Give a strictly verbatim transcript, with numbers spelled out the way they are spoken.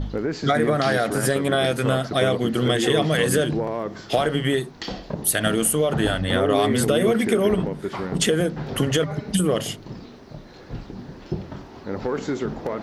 gariban hayatı, zengin hayatına ayak uydurma şey ama Ezel harbi bir senaryosu vardı yani ya. Ramiz dayı var bir kere oğlum. İçeride Tuncel Kurtiz var.